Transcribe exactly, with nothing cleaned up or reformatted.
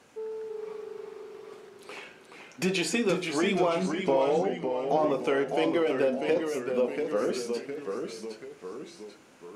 Did you see the three one bow on the third finger and then hits the first?